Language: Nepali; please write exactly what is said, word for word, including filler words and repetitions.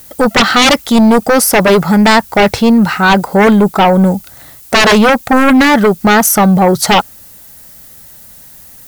उपहार किन्नुको सबैभन्दा कठिन भाग हो लुकाउनु, तर यो पूर्ण रूपमा सम्भव छ।